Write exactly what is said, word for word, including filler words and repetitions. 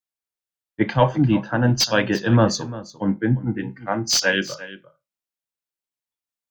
Wir kaufen die Tannenzweige immer so und binden den Kranz selber.